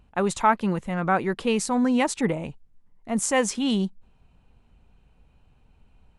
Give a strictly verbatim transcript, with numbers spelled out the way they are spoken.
I was talking with him about your case only yesterday, and says he